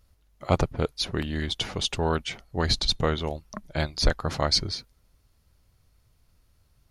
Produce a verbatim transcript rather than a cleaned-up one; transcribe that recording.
Other pits were used for storage, waste disposal, and sacrifices.